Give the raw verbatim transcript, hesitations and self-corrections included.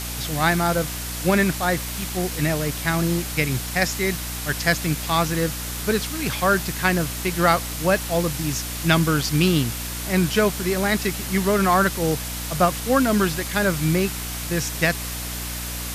This will rhyme out of one in five people in L A County getting tested are testing positive, but it's really hard to kind of figure out what all of these numbers mean. And Joe, for The Atlantic, you wrote an article about four numbers that kind of make this death